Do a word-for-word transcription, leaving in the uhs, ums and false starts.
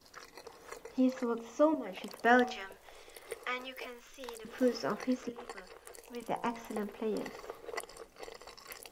He thought so much of Belgium, and you can see the fruits of his labor with the excellent players.